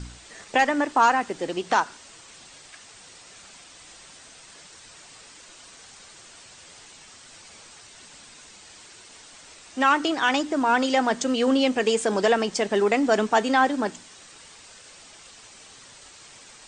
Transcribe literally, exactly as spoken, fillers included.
பிரதமர் பாராட்டு தெரிவித்தார். நாட்டின் அனைத்து மாநில மற்றும் யூனியன் பிரதேச முதலமைச்சர்களுடன் வரும் பதினாறு